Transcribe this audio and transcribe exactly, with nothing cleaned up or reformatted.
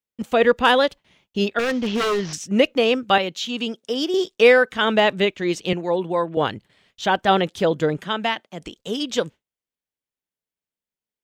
fighter pilot. He earned his nickname by achieving eighty air combat victories in World War One. Shot down and killed during combat at the age of